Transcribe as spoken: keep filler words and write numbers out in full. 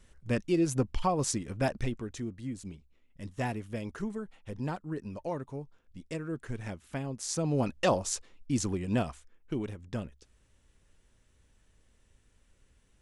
that it is the policy of that paper to abuse me, and that if Vancouver had not written the article, the editor could have found someone else easily enough who would have done it.